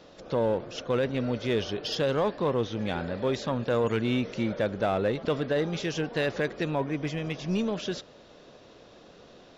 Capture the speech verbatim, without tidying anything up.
to szkolenie młodzieży szeroko rozumiane, bo i są te orliki i tak dalej, to wydaje mi się, że te efekty moglibyśmy mieć mimo wszystko